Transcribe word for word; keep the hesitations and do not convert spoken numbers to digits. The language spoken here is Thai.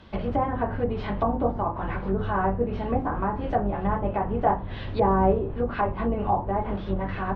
ที่แจ้งนะคะคือดิฉันต้องตรวจสอบก่อนค่ะคุณลูกค้าคือดิฉันไม่สามารถที่จะมีอำนาจในการที่จะย้ายลูกค้าท่านหนึ่งออกได้ทันทีนะคะ